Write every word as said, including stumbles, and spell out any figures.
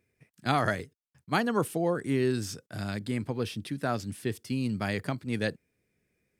All right. My number four is a game published in two thousand fifteen by a company that